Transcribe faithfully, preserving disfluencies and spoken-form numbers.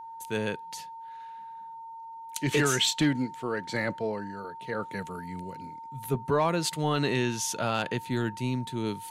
that if you're a student, for example, or you're a caregiver, you wouldn't. The broadest one is uh, if you're deemed to have